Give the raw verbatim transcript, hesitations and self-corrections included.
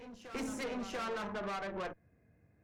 इससे इंशाअल्लाह तबारक व